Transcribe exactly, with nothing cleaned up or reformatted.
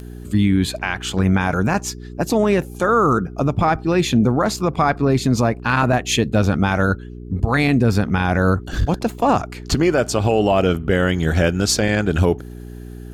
views actually matter. That's that's only a third of the population. The rest of the population is like, ah, that shit doesn't matter. Brand doesn't matter. What the fuck? To me, that's a whole lot of burying your head in the sand and hope